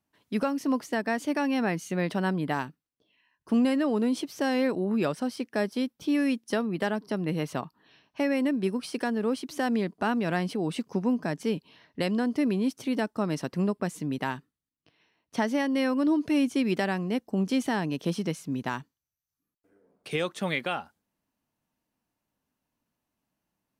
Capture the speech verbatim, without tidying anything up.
유광수 목사가 세강의 말씀을 전합니다. 국내는 오는 십사일 오후 여섯 시까지 티유이 점 위다락 점 넷에서, 해외는 미국 시간으로 십삼일 밤 열한 시 오십구 분까지 렘넌트 미니스트리 닷컴에서 등록받습니다. 자세한 내용은 홈페이지 위다락넷 공지사항에 게시됐습니다. 개혁청회가